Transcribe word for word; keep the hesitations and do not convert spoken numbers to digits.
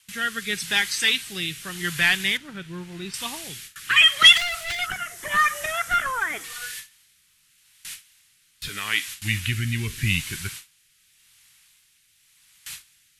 driver gets back safely from your bad neighborhood, we'll release the hold. I literally live in a bad neighborhood! Tonight, we've given you a peek at the